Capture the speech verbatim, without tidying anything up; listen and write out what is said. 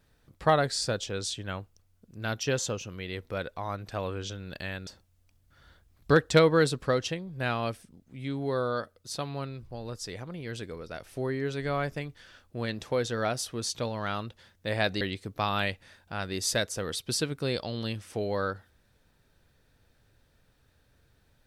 products such as, you know, not just social media, but on television. And Bricktober is approaching. Now, if you were someone, well, let's see, how many years ago was that? Four years ago, I think, when Toys R Us was still around. They had the, where you could buy uh, these sets that were specifically only for